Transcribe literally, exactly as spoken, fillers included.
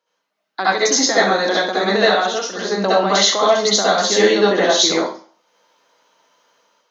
Aquest sistema de tractament de gasos presenta un baix cost d'instal·lació i d'operació.